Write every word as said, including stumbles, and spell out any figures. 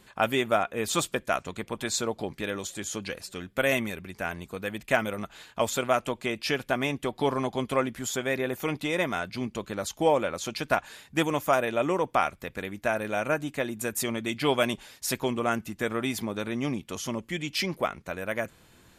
aveva eh, sospettato che potessero compiere lo stesso gesto. Il premier britannico David Cameron ha osservato che certamente occorrono controlli più severi alle frontiere, ma ha aggiunto che la scuola e la società devono fare la loro parte per evitare la radicalizzazione dei giovani. Secondo l'antiterrorismo del Regno Unito sono più di cinquanta le ragazze